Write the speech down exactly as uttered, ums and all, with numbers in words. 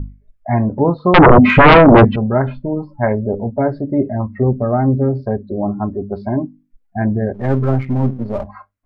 And also make sure that your brush tools has the opacity and flow parameters set to one hundred percent and the airbrush mode is off.